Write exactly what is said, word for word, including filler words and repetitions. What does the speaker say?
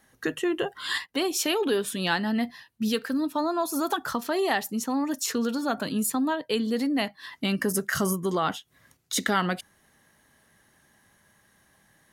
kötüydü. Ve şey oluyorsun yani hani bir yakının falan olsa zaten kafayı yersin. İnsanlar orada çıldırdı zaten. İnsanlar ellerinle enkazı kazıdılar çıkarmak.